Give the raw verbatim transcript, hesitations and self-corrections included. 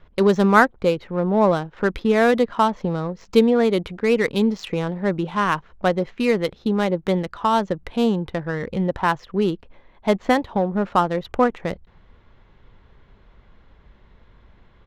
It was a marked day to Romola, for Piero di Cosimo, stimulated to greater industry on her behalf by the fear that he might have been the cause of pain to her in the past week, had sent home her father's portrait.